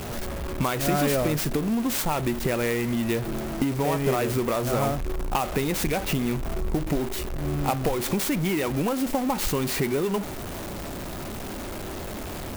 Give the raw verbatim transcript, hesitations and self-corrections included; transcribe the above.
Mas sem aí, suspense, ó. Todo mundo sabe que ela é a Emília. E vão Emília. atrás do brasão. Uhum. Ah, tem esse gatinho, o Puck. Hum. Após conseguirem algumas informações chegando no...